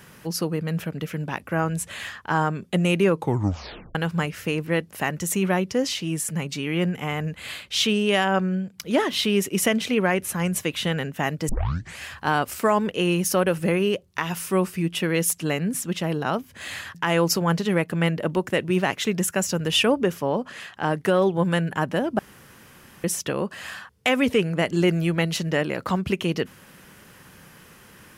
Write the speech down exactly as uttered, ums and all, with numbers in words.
also women from different backgrounds. Um, Nnedi Okorafor, one of my favorite fantasy writers. She's Nigerian, and she, um, yeah, she's essentially writes science fiction and fantasy uh, from a sort of very Afrofuturist lens, which I love. I also wanted to recommend a book that we've actually discussed on the show before, uh, Girl, Woman, Other by Bristow. Everything that, Lynn, you mentioned earlier, complicated